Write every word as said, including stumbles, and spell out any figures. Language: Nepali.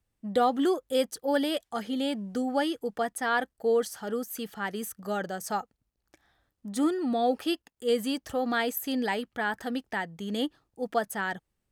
डब्ल्युएचओले अहिले दुवै उपचार कोर्सहरू सिफारिस गर्दछ, जुन मौखिक एजिथ्रोमाइसिनलाई प्राथमिकता दिने उपचार हो।